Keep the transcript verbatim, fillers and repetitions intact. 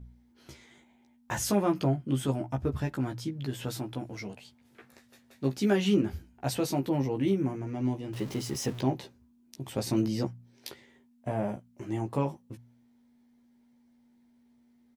À cent vingt ans, nous serons à peu près comme un type de soixante ans aujourd'hui. Donc t'imagines, à soixante ans aujourd'hui, ma, ma maman vient de fêter ses soixante-dix, donc soixante-dix ans, euh, on est encore